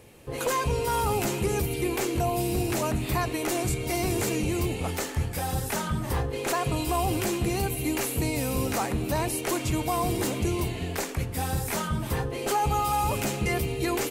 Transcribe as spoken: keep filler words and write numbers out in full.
Clap along if you know what happiness is to you. Because I'm happy. Clap along if you feel like that's what you want to do.